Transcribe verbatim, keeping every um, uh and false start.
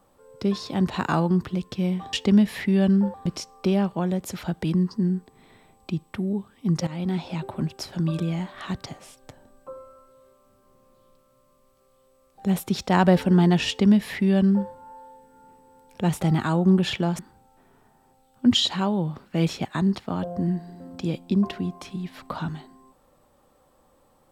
dich ein paar Augenblicke Stimme führen, mit der Rolle zu verbinden, die du in deiner Herkunftsfamilie hattest. Lass dich dabei von meiner Stimme führen, lass deine Augen geschlossen und schau, welche Antworten dir intuitiv kommen.